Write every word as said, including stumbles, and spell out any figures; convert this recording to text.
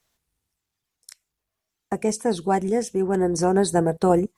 Aquestes guatlles viuen en zones de matoll